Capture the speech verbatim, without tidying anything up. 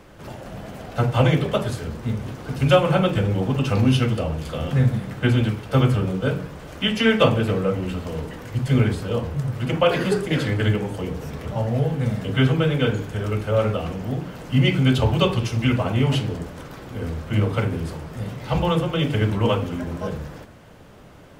다 반응이 똑같았어요. 예. 분장을 하면 되는 거고 또 젊은 시절도 나오니까. 네네. 그래서 이제 부탁을 들었는데 일주일도 안 돼서 연락이 오셔서 미팅을 했어요. 이렇게 빨리 캐스팅이 진행되는 경우는 거의 없거든요. 오, 네. 네, 그래서 선배님과 대화를, 대화를 나누고 이미 근데 저보다 더 준비를 많이 해오신 거고 네, 그 역할에 대해서. 네. 한 번은 선배님 되게 놀러 간 적이 있는데